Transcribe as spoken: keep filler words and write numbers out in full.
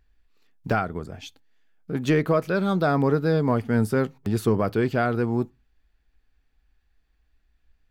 درگذشت. جی کاتلر هم در مورد مایک پنسر یه صحبتایی کرده بود